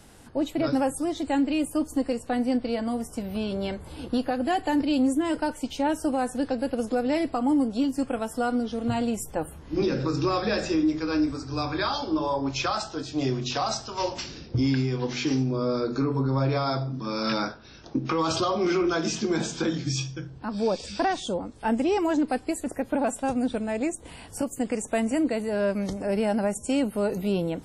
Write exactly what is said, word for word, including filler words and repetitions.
Очень приятно вас слышать. Андрей, собственный корреспондент РИА Новости в Вене. И когда-то, Андрей, не знаю, как сейчас у вас, вы когда-то возглавляли, по-моему, гильдию православных журналистов. Нет, возглавлять я ее никогда не возглавлял, но участвовать в ней участвовал. И, в общем, грубо говоря, православным журналистом и остаюсь. А вот, хорошо. Андрея можно подписывать как православный журналист, собственно, корреспондент РИА Новостей в Вене.